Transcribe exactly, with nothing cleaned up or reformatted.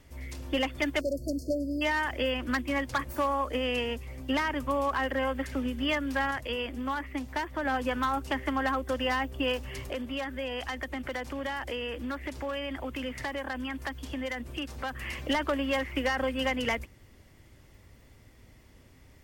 que la gente, por ejemplo, hoy día eh, mantiene el pasto eh, largo alrededor de su vivienda, eh, no hacen caso a los llamados que hacemos las autoridades que en días de alta temperatura eh, no se pueden utilizar herramientas que generan chispas, la colilla del cigarro llegan y la